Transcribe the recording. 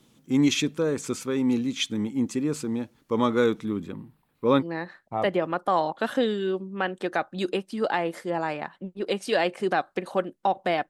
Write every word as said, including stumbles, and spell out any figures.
и, не считаясь со своими личными интересами, помогают людям. Волон... นะแต่เดี๋ยวมาต่อก็คือมันเกี่ยวกับ ยู เอ็กซ์ ยู ไอ คืออะไรอะ ยู เอ็กซ์ ยู ไอ คือแบบเป็นคนออกแบบ